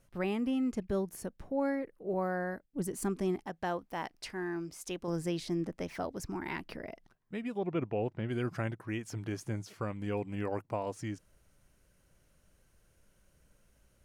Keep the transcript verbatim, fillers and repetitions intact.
branding to build support, or was it something about that term stabilization that they felt was more accurate? Maybe a little bit of both. Maybe they were trying to create some distance from the old New York policies.